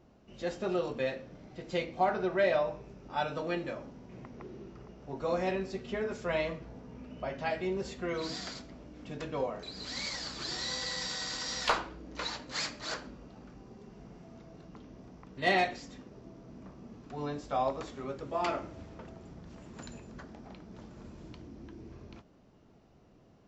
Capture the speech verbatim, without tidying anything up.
just a little bit to take part of the rail out of the window. We'll go ahead and secure the frame by tightening the screws to the door. Next, we'll install the screw at the bottom.